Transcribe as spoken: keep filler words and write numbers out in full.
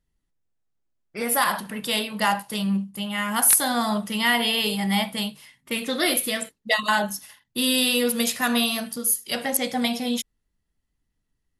Exato, porque aí o gato tem, tem a ração, tem a areia, né? Tem, tem tudo isso, tem os gados e os medicamentos. Eu pensei também que a gente